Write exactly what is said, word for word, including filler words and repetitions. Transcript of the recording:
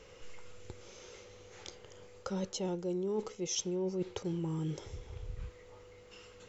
катя огонек вишневый туман